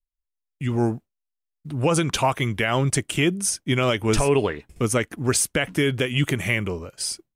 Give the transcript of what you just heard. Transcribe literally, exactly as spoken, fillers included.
you were wasn't talking down to kids, you know, like was totally was like respected that you can handle this.